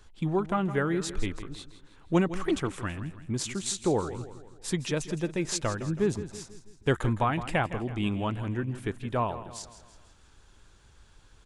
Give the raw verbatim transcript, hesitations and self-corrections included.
He worked on various papers when a printer friend, Mister Story, suggested that they start in business, their combined capital being one hundred fifty dollars.